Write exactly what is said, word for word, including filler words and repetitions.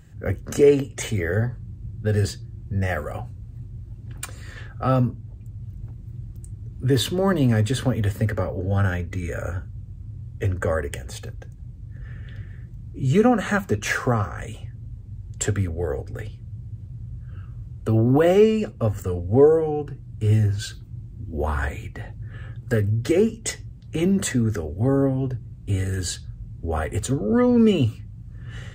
a gate here that is narrow. Um, this morning, I just want you to think about one idea and guard against it. You don't have to try to be worldly. The way of the world is wide. The gate into the world is wide. It's roomy.